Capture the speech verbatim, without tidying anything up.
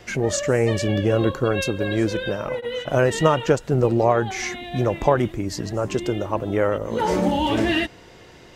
strains and the undercurrents of the music now. And it's not just in the large, you know, party pieces, not just in the habanero.